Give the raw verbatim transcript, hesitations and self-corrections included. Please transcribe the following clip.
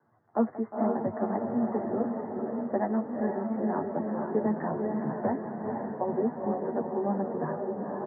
El sistema de cavalls interiors serà el tradicional de funció de causa, o bé fusta de color natural.